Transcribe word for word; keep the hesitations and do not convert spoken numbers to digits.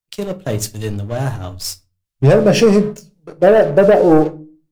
killer place within the warehouse. بهالمشاهد بدأوا